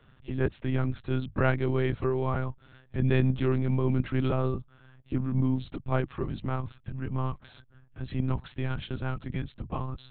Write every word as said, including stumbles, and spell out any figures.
He lets the youngsters brag away for a while, and then, during a momentary lull, he removes the pipe from his mouth and remarks, as he knocks the ashes out against the bars,